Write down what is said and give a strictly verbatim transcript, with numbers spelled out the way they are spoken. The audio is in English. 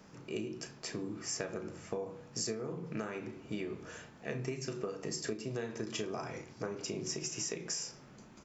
eight two seven four zero nine U and date of birth is twenty-ninth of July nineteen sixty-six.